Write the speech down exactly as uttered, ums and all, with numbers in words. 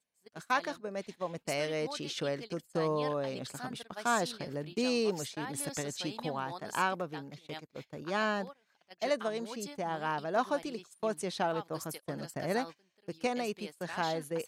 אחר כך באמת היא כבר מתארת שהיא שואלת אותו, יש לך משפחה, יש לך ילדים, או שהיא מספרת שהיא קוראת על ארבע והיא מנשקת לו את היד. אלה דברים שהיא תיארה, אבל לא יכולתי לקפוץ ישר לתוך הסצנות האלה, וכן הייתי צריכה איזה